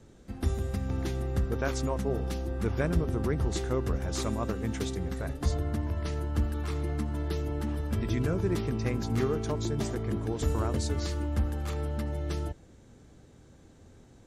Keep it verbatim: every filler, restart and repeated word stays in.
But that's not all. The venom of the Wrinkles cobra has some other interesting effects. Did you know that it contains neurotoxins that can cause paralysis?